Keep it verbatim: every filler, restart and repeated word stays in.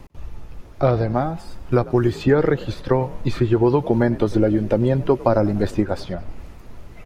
Además, la policía registró y se llevó documentos del ayuntamiento para la investigación.